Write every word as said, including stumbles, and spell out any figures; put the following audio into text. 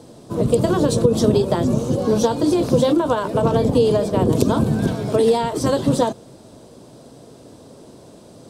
Aquesta és la responsabilitat. Nosaltres ja hi posem la, la valentia i les ganes, no? Però ja s'ha de posar